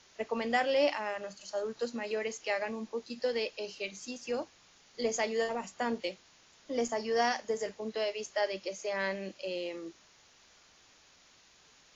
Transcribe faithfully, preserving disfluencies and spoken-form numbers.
recomendarle a nuestros adultos mayores que hagan un poquito de ejercicio les ayuda bastante. Les ayuda desde el punto de vista de que sean... Eh,